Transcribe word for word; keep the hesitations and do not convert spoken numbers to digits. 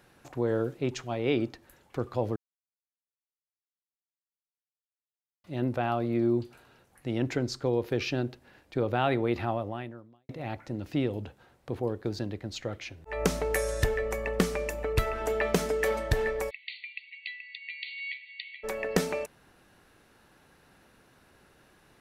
software H Y eight for culvert N value, the entrance coefficient, to evaluate how a liner might act in the field before it goes into construction.